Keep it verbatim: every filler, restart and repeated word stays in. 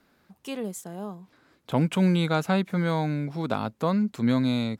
복귀를 했어요. 정 총리가 사의 표명 후 나왔던 두 명의